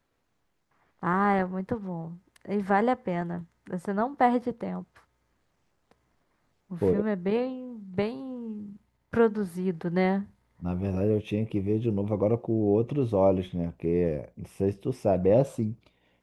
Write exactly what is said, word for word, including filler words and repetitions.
Ah, é muito bom. E vale a pena. Você não perde tempo. O Pô, filme é bem, bem produzido, né? na verdade eu tinha que ver de novo agora com outros olhos, né? Porque, não sei se tu sabe, é assim.